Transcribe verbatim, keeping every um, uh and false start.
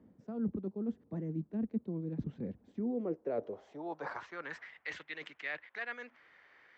los protocolos para evitar que esto volviera a suceder. Si hubo maltrato, si hubo vejaciones, eso tiene que quedar claramente